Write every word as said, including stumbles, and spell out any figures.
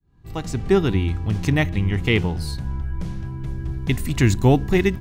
Flexibility when connecting your cables. It features gold-plated